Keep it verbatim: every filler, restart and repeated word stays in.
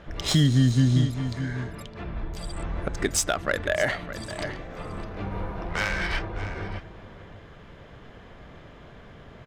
That's good stuff right there. Right there.